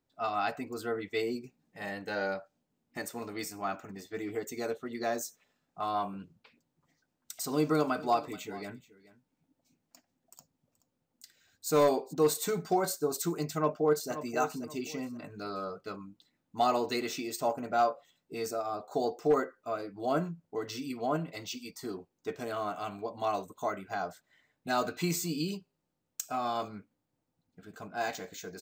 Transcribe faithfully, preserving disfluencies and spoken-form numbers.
uh, I think was very vague, and uh, hence one of the reasons why I'm putting this video here together for you guys. Um, so let me bring up my blog page here again. So those two ports, those two internal ports that the documentation and the, the model data sheet is talking about is uh, called port uh, one or G E one and G E two, depending on, on what model of the card you have. Now the P C E, um, if we come, actually I can show this